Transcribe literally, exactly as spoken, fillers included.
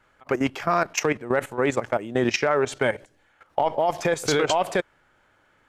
but you can't treat the referees like that. You need to show respect. I've, I've tested it. I've tested